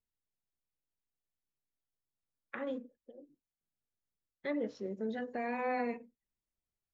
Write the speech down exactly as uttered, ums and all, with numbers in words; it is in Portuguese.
Ai, ah, minha filha, então já tá.